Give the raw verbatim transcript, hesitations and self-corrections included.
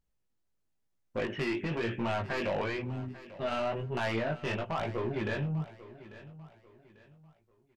Vậy thì cái việc mà thay đổi ờ, này á, thì nó có ảnh hưởng gì đến